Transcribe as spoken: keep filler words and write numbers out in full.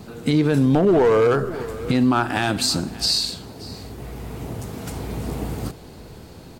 even more in my absence.